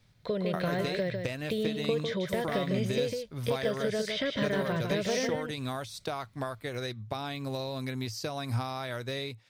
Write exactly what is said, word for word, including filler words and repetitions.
को निकाल कर टीम को छोटा करने से एक असुरक्षा भरा वातावरण. Are they shorting our stock market? Are they buying low and going to be selling high? Are they